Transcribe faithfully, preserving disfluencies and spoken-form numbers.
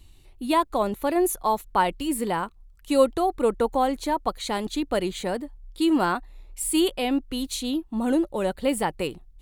या conference of पार्टीजला Kyoto प्रोटोकॉलच्या पक्षांची परिषद किंवा सी एम पी ची म्हणून ओळखले जाते.